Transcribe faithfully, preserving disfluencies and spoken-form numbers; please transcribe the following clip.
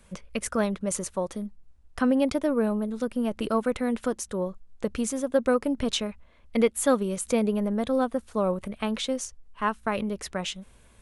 exclaimed Missus Fulton, coming into the room and looking at the overturned footstool, the pieces of the broken pitcher, and at Sylvia standing in the middle of the floor with an anxious, half-frightened expression.